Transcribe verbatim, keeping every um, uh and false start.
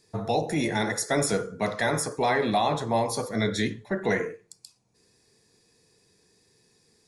Bulky and expensive, but can supply large amounts of energy quickly.